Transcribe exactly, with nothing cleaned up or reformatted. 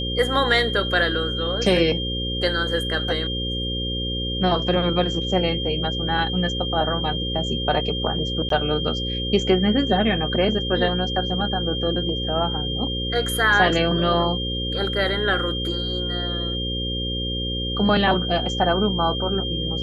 Es momento para los dos de Sí, que nos escapemos. no, pero me parece excelente y más una, una escapada romántica así para que puedan disfrutar los dos. Y es que es necesario, ¿no crees? Después de uno estarse matando todos los días trabajando, sale Exacto. uno El caer en la rutina. como el abru- estar abrumado por lo mismo.